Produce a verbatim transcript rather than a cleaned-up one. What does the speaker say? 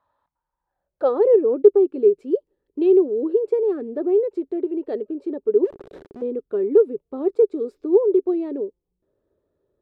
Car రోడ్డుపైకి లేచి, నేను ఊహించని అందమైన చిట్టడవిని కనిపించినప్పుడు నేను కళ్ళు విప్పార్చి చూస్తూ ఉండిపోయాను.